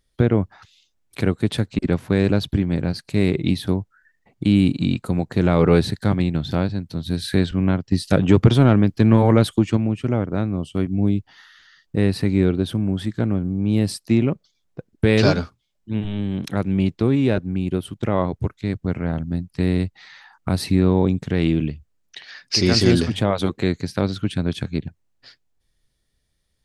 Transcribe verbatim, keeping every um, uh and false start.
pero creo que Shakira fue de las primeras que hizo y, y como que labró ese camino, ¿sabes? Entonces es un artista, yo personalmente no la escucho mucho, la verdad, no soy muy eh, seguidor de su música, no es mi estilo, pero Claro. mm, admito y admiro su trabajo porque pues realmente ha sido increíble. ¿Qué Sí, canción sí. le- escuchabas o qué, qué estabas escuchando de Shakira?